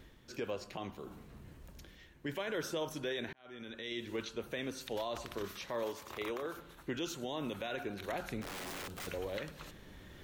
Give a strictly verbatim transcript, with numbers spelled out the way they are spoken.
give us comfort. We find ourselves today inhabiting an age which the famous philosopher Charles Taylor, who just won the Vatican's Ratzinger, by the way,